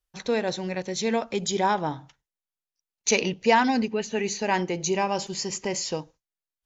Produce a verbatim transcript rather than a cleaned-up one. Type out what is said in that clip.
alto, era su un grattacielo e girava. Cioè, il piano di questo ristorante girava su se stesso.